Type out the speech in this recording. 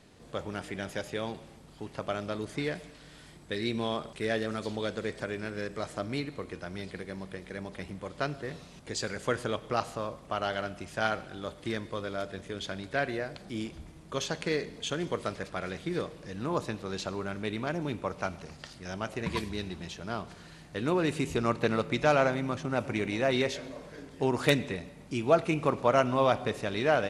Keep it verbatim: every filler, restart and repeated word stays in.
pues una financiación justa para Andalucía. Pedimos que haya una convocatoria extraordinaria de plazas M I R, porque también creemos que, creemos que es importante, que se refuercen los plazos para garantizar los tiempos de la atención sanitaria y cosas que son importantes para el ejido. El nuevo centro de salud en Almerimar es muy importante y además tiene que ir bien dimensionado. El nuevo edificio norte en el hospital ahora mismo es una prioridad y es urgente, igual que incorporar nuevas especialidades.